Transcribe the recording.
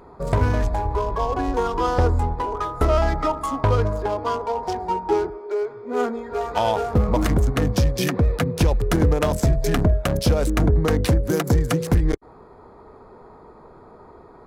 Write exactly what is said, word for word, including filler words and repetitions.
Ah, mach ich zu den G G, im Captain, mein A C D. Scheiß Puppen, mein Clip, wenn sie sich